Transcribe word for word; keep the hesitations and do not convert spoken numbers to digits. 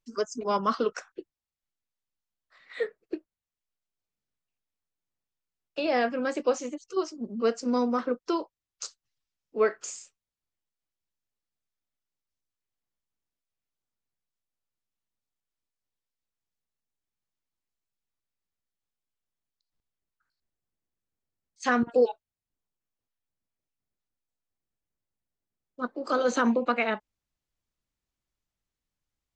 buat semua makhluk. Iya, afirmasi positif tuh buat semua makhluk tuh works. Sampo. Aku kalau sampo pakai apa?